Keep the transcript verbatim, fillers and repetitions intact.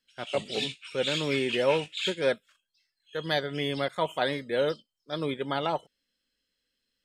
ครับครับผมเผื่อน้าหนุ่ยเดี๋ยวถ้าเกิดเจ้าแม่ตานีมาเข้าฝันเดี๋ยวน้าหนุ่ยจะมาเล่า